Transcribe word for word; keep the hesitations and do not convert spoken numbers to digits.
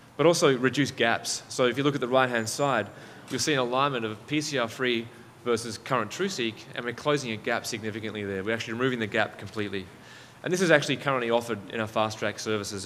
but also reduce gaps. So if you look at the right-hand side, you'll see an alignment of P C R free versus current TrueSeq, and we're closing a gap significantly there. We're actually removing the gap completely. And this is actually currently offered in our fast track services